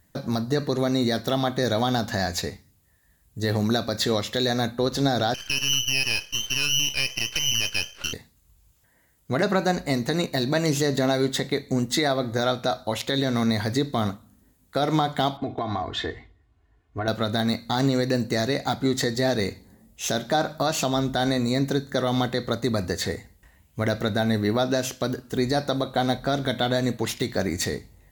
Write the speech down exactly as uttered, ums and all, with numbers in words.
મધ્ય પૂર્વની યાત્રા માટે રવાના થયા છે, જે હુમલા પછી ઓસ્ટ્રેલિયાના ટોચના રાજકારણી વડાપ્રધાન એન્થની એલ્બાનીઝીએ જણાવ્યું છે કે ઊંચી આવક ધરાવતા ઓસ્ટ્રેલિયનોને હજી પણ કરમાં કાપ મૂકવામાં આવશે. વડાપ્રધાને આ નિવેદન ત્યારે આપ્યું છે જ્યારે સરકાર અસમાનતાને નિયંત્રિત કરવા માટે પ્રતિબદ્ધ છે. વડાપ્રધાને વિવાદાસ્પદ ત્રીજા તબક્કાના કર ઘટાડાની પુષ્ટિ કરી છે,